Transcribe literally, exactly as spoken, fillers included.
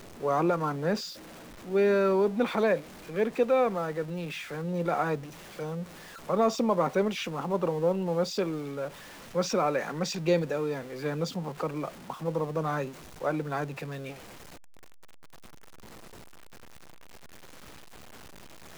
ويعلق مع الناس و- وابن الحلال. غير كده ما عجبنيش، فاهمني؟ لا عادي، فاهم؟ وانا اصلا ما بعتبرش محمد رمضان ممثل ممثل على يعني ممثل جامد قوي يعني زي الناس مفكر. لا، محمد رمضان عادي واقل من العادي كمان يعني.